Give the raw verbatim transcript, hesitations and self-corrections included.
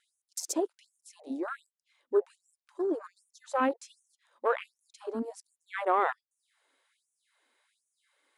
To take P C to urine would be like pulling a monster's eye teeth or amputating his right arm.